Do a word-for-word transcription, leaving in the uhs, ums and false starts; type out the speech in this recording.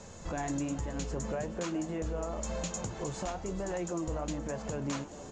kindly channel subscribe कर लीजिएगा और साथ ही बेल आइकन को आपने प्रेस कर दी